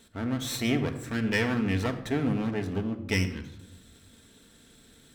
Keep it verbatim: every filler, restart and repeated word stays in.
I must see what friend Aaron is up to and what his little game is.